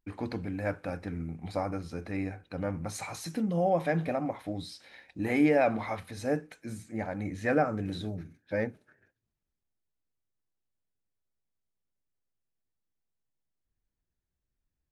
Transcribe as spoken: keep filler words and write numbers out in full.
الكتب اللي هي بتاعت المساعدة الذاتية، تمام، بس حسيت ان هو فاهم كلام محفوظ، اللي هي محفزات ز- يعني زيادة عن اللزوم، فاهم.